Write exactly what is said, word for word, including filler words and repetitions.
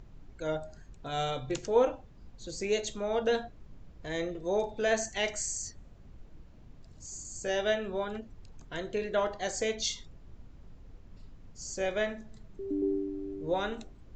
uh, uh, before. So chmod and O plus X seven one until dot sh seven one